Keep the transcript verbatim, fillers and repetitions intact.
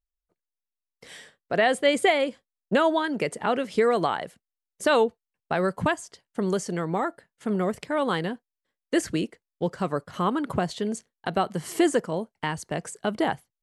But as they say, no one gets out of here alive. So, by request from listener Mark from North Carolina, this week we'll cover common questions about the physical aspects of death.